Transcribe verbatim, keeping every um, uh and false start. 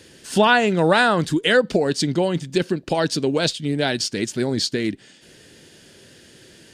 flying around to airports and going to different parts of the western United States. They only stayed